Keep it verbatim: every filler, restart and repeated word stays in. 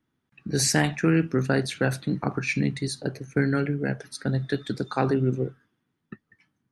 The sanctuary provides rafting opportunities at the Vernoli Rapids connected to the Kali River.